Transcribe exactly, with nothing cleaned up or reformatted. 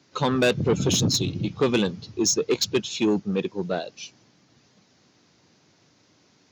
Combat Proficiency equivalent is the Expert Field Medical Badge.